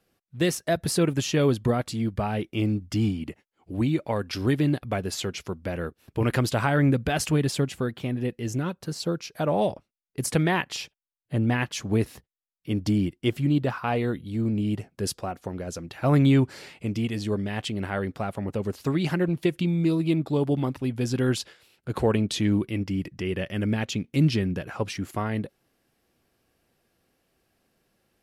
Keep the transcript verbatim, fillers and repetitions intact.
This episode of the show is brought to you by Indeed. We are driven by the search for better. But when it comes to hiring, the best way to search for a candidate is not to search at all. It's to match and match with Indeed. If you need to hire, you need this platform, guys. I'm telling you, Indeed is your matching and hiring platform with over three hundred fifty million global monthly visitors, according to Indeed data, and a matching engine that helps you find